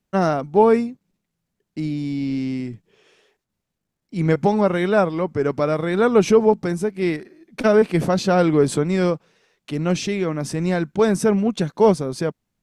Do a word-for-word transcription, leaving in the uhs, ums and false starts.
nada, voy y, y me pongo a arreglarlo, pero para arreglarlo yo vos pensás que cada vez que falla algo de sonido, que no llega una señal, pueden ser muchas cosas, o sea,